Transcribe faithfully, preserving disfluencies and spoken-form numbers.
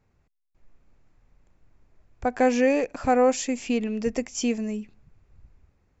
покажи хороший фильм детективный